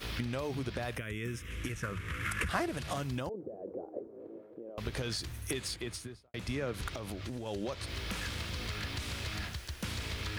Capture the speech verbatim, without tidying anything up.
You know who the bad guy is. It's a kind of an unknown bad guy, you know, because it's it's this idea of, of well, what